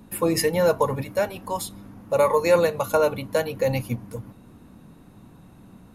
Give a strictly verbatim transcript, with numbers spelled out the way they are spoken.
Fue diseñada por británicos para rodear la embajada británica en Egipto.